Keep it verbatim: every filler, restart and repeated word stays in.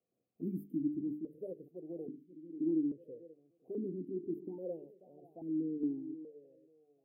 rischi di profittare che fuori rigore non c'è. Quello contro il Pescara ha fallo